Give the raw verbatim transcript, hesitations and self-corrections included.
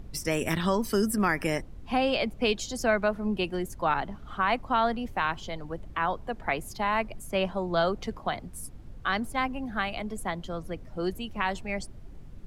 Stay at Whole Foods Market. Hey, it's Paige DeSorbo from Giggly Squad. High quality fashion without the price tag. Say hello to Quince. I'm snagging high-end essentials like cozy cashmere